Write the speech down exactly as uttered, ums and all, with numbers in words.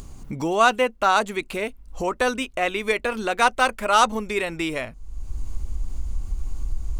ਗੋਆ ਦੇ ਤਾਜ ਵਿਖੇ ਹੋਟਲ ਦੀ ਐਲੀਵੇਟਰ ਲਗਾਤਾਰ ਖ਼ਰਾਬ ਹੁੰਦੀ ਰਹਿੰਦੀ ਹੈ।